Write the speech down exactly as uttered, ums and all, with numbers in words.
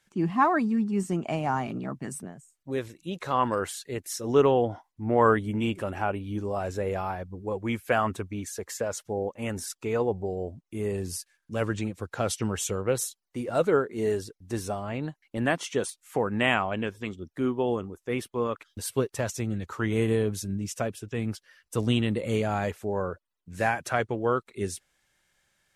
How are you using A I in your business? With e-commerce, it's a little more unique on how to utilize A I, but what we've found to be successful and scalable is leveraging it for customer service. The other is design, and that's just for now. I know the things with Google and with Facebook, the split testing and the creatives and these types of things, to lean into A I for that type of work is